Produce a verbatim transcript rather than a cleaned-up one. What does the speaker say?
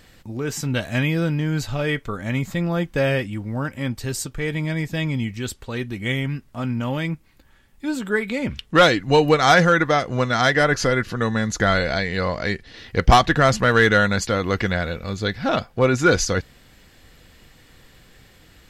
listen to any of the news hype or anything like that, you weren't anticipating anything and you just played the game unknowing, it was a great game. Right. Well, when I heard about, when I got excited for No Man's Sky, I, you know, I, it popped across my radar and I started looking at it. I was like, huh, what is this? So I